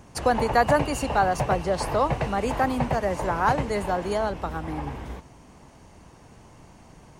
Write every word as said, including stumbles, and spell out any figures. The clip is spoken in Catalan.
Les quantitats anticipades pel gestor meriten interès legal des del dia del pagament.